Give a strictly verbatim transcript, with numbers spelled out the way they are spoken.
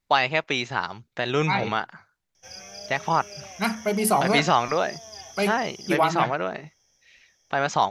ไปแค่ปีสามแต่รุ่นใช่ผมอะแจ็คพอตนะไปปีสองด้วยไปปีสองด้วยไปใช่ไปปีกี่วันน่ะสองมาด้วยไปมาสอง